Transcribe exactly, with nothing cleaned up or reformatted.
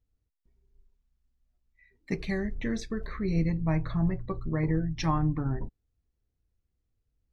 The characters were created by comic book writer John Byrne.